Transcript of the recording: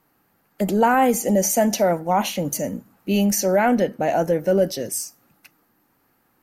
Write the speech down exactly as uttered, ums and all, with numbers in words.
It lies in the center of Washington, being surrounded by other villages.